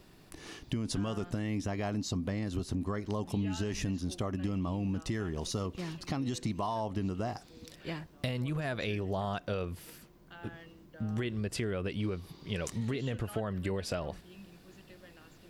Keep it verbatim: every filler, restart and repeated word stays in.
doing some uh, other things. I got in some bands with some great local musicians and started doing my own material. So yeah. it's kind of just evolved into that. Yeah. And you have a lot of written material that you have, you know, written and performed yourself.